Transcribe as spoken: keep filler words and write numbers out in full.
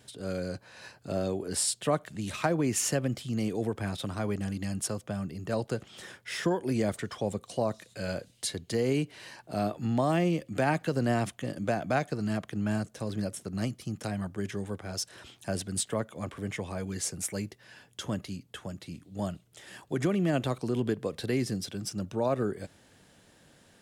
Uh, uh, struck the Highway seventeen A overpass on Highway ninety-nine southbound in Delta shortly after twelve o'clock uh, today. Uh, my back of the napkin, back, back of the napkin math tells me that's the nineteenth time a bridge or overpass has been struck on provincial highways since late twenty twenty-one. Well, joining me now to talk a little bit about today's incidents and the broader